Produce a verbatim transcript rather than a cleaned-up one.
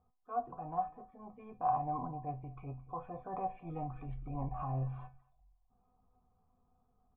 Dort übernachteten sie bei einem Universitätsprofessor, der vielen Flüchtlingen half.